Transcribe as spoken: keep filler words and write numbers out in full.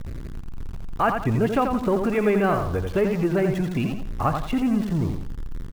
ఆ చిన్న shop సౌకర్యమైన website design చూసి ఆశ్చర్యమేసింది.